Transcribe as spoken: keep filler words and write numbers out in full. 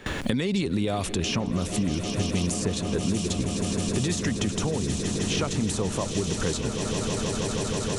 Immediately after Champmathieu had been set at liberty, the district Victorian shut himself up with the president.